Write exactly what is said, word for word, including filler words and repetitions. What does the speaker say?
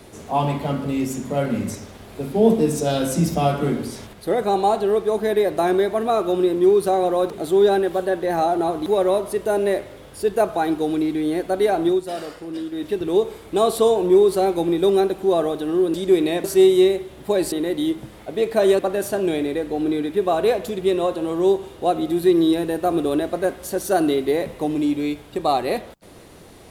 army companies, the cronies. The fourth is uh, ceasefire groups. So the Kama the Rope Yokeri, Dime Parma Community News Agarod, Azuya Nepataha, now the Kuarod, Sitan, Sita Pine Community, Tadia News out of Kuni Pitlu, now so News are Community Long and the Kuarod and Didu say ye, Poise in Eddie, a big Kaya, but the Sun in the community, Pibare, two the North and a row, what we do in here, the Tamadone, but that's Sunday, the community, Pibare.